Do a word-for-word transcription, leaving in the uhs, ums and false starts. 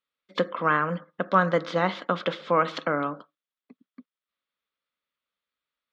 the crown upon the death of the fourth Earl.